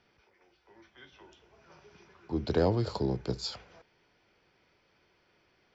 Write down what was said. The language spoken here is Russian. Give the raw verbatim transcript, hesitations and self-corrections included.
кудрявый хлопец